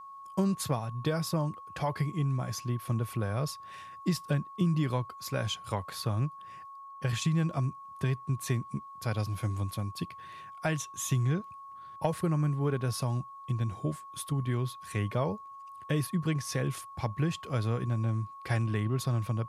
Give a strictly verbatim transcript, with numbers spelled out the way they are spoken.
Und zwar der Song Talking in My Sleep von The Flares ist ein Indie-Rock-slash-Rock-Song, erschienen am dritter zehnter zweitausendfünfundzwanzig als Single. Aufgenommen wurde der Song in den Hof Studios Regau. Er ist übrigens self-published, also in einem kein Label, sondern von der